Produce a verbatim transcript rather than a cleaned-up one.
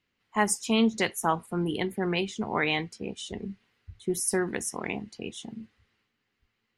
has changed itself from the information orientation to service orientation.